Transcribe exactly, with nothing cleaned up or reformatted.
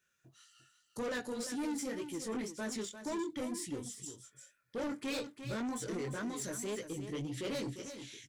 con la conciencia de que son espacios contenciosos, porque vamos, eh, vamos a ser entre diferentes.